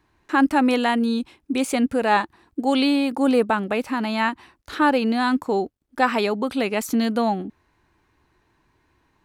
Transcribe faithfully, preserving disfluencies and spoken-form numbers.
हान्था-मेलानि बेसेनफोरा गले-गले बांबाय थानाया थारैनो आंखौ गाहायाव बोख्लायगासिनो दं।